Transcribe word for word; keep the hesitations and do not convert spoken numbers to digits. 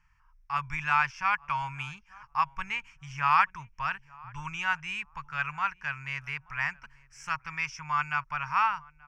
अभिलाषा Tommy अपने yacht उप्पर दुनिया दी पकरम करने दे परैंत्त सतमें शमाना पर हा।